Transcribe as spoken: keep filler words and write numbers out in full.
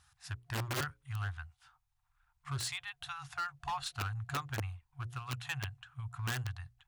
September eleventh. Proceeded to the third posta in company with the lieutenant who commanded it.